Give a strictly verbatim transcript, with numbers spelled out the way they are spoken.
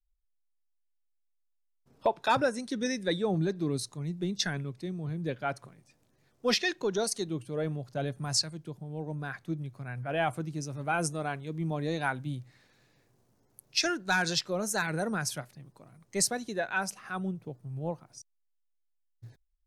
خب قبل از اینکه برید و یه املت درست کنید به این چند نکته مهم دقت کنید. مشکل کجاست که دکترای مختلف مصرف تخم مرغ رو محدود میکنن برای افرادی که اضافه وزن دارن یا بیماریهای قلبی؟ چرا ورزشکارا زرده رو مصرف نمیکنن؟ قسمتی که در اصل همون تخم مرغ هست.